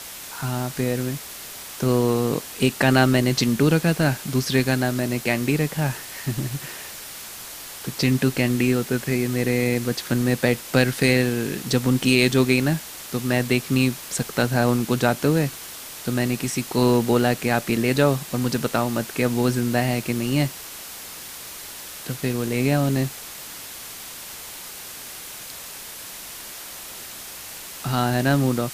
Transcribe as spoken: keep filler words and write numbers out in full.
हाँ पेयर में। तो एक का नाम मैंने चिंटू रखा था, दूसरे का नाम मैंने कैंडी रखा। तो चिंटू कैंडी होते थे ये मेरे बचपन में पेट। पर फिर जब उनकी एज हो गई ना, तो मैं देख नहीं सकता था उनको जाते हुए। तो मैंने किसी को बोला कि आप ये ले जाओ और मुझे बताओ मत कि अब वो ज़िंदा है कि नहीं है। तो फिर वो ले गया उन्हें। हाँ है ना, मूड ऑफ।